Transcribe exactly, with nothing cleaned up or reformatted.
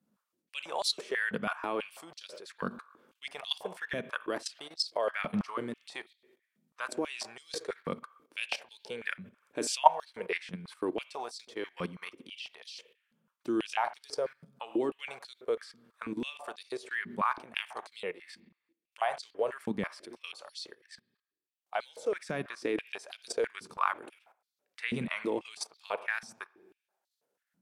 But he also shared about how in food justice work, we can often forget that recipes are about enjoyment too. That's why his newest cookbook, Vegetable Kingdom, has song recommendations for what to listen to while you make each dish. Through his activism, award-winning cookbooks, and love for the history of Black and Afro communities, Brian's a wonderful guest to close our series. I'm also excited to say that this episode was collaborative. Tegan Engel hosts the podcast The